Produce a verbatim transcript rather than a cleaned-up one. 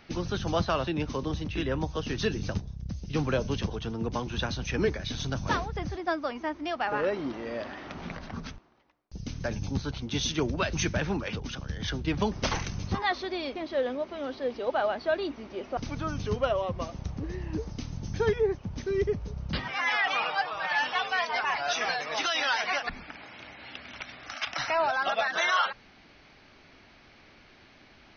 公司承包下了西宁河东新区联盟河水治理项目，用不了多久后就能够帮助嘉善全面改善生态环境。我最初的账总预算是六百万。可以。带领公司挺进世界五百去白富美，走上人生巅峰。生态湿地建设人工费用是九百万，需要立即结算。不就是九百万吗？可以，可以。一个一个来。该我了，老板。